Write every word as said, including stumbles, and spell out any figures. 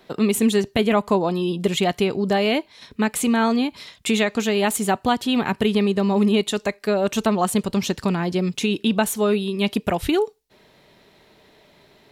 myslím, že päť rokov oni držia tie údaje maximálne, čiže akože ja si zaplatím a príde mi domov niečo, tak čo tam vlastne potom všetko nájdem? Či iba svoj nejaký profil?